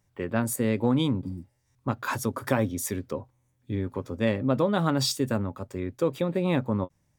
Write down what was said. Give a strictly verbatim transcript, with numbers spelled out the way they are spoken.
で男性ごにん、うんまあ、家族会議するということで、まあ、どんな話してたのかというと基本的にはこの